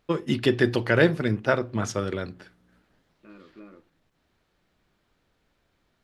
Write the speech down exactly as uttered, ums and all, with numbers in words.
y que te tocará enfrentar más adelante. Claro, claro.